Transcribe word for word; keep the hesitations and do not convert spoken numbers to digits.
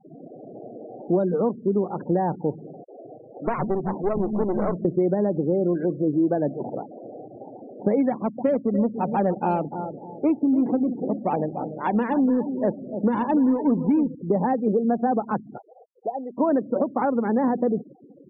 والعرف له أخلاقه. بعض الأحيان يكون العرف في بلد غير العرف في بلد أخرى. فإذا حطيت المصحف على الأرض إيش اللي يخليك تحطه على الأرض؟ مع أنه مع أنه أزيد بهذه المثابة أكثر، لأن كونك تحط على الأرض معناها تبي